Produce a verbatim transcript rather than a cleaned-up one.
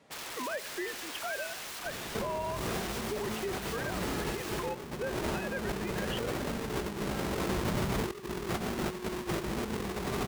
My experience in China, I saw four kids burn out in the same school. That's all I had ever seen, actually.